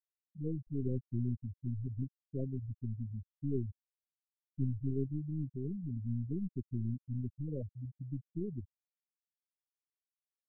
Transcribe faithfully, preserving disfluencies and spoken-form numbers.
Don't feel that you need to see the big trouble because of the fear. Since you already know the end and the identity and the chaos of the big trouble.